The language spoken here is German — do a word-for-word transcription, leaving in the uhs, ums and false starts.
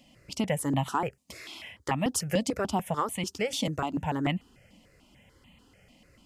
der Sennerei. Damit wird die Partei voraussichtlich in beiden Parlamenten